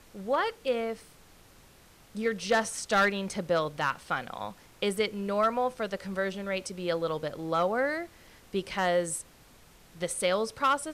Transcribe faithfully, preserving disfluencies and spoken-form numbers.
What if you're just starting to build that funnel? Is it normal for the conversion rate to be a little bit lower because the sales process